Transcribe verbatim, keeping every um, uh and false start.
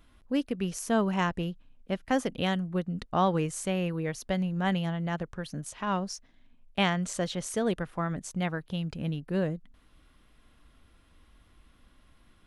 We could be so happy if Cousin Ann wouldn't always say we are spending money on another person's house, and such a silly performance never came to any good.